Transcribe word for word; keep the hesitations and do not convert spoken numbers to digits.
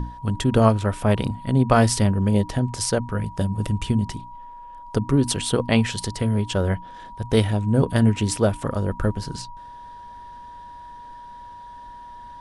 When two dogs are fighting, any bystander may attempt to separate them with impunity. The brutes are so anxious to tear each other that they have no energies left for other purposes.